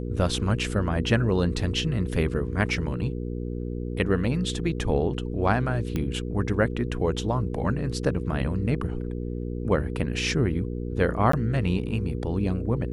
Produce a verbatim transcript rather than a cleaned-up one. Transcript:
Thus much for my general intention in favor of matrimony. It remains to be told why my views were directed towards Longbourn instead of my own neighborhood, where I can assure you there are many amiable young women.